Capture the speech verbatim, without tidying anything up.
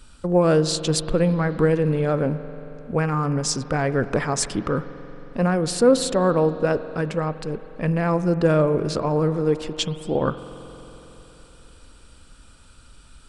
I was just putting my bread in the oven, went on Missus Baggert, the housekeeper, and I was so startled that I dropped it, and now the dough is all over the kitchen floor.